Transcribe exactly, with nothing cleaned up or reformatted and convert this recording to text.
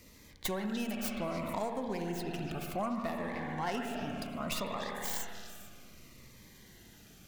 Join me in exploring all the ways we can perform better in life and martial arts.